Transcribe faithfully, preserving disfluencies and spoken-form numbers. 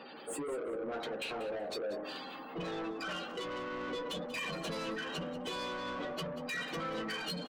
feel it, but I'm not going to try it out today.